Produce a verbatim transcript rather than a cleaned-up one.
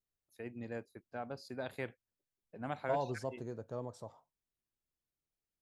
في عيد ميلاد في بتاع، بس ده اخر. انما الحاجات اه بالظبط الشعبيه كده كلامك صح.